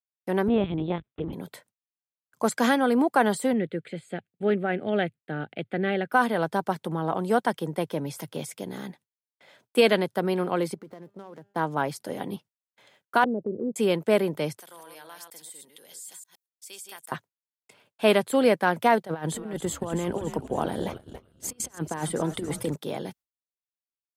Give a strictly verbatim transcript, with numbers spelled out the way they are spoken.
jona mieheni jätti minut. Koska hän oli mukana synnytyksessä, voin vain olettaa, että näillä kahdella tapahtumalla on jotakin tekemistä keskenään. Tiedän, että minun olisi pitänyt noudattaa vaistojani. Kannatin isien perinteistä roolia lasten syntyessä. Siis tätä. Heidät suljetaan käytävään synnytyshuoneen ulkopuolelle. Sisäänpääsy on tyystin kielletty.